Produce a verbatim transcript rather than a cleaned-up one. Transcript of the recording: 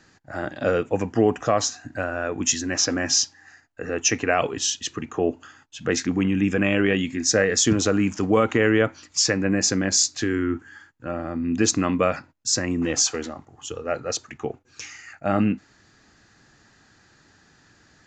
uh, of a broadcast, uh, which is an S M S. Uh, check it out. It's, it's pretty cool. So basically, when you leave an area, you can say, as soon as I leave the work area, send an S M S to um, this number saying this, for example. So that, that's pretty cool. Um,